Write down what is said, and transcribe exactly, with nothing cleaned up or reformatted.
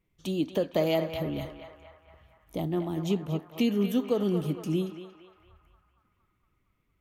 ती इथं तयार ठेवल्या. त्यानं माझी भक्ती रुजू करून घेतली.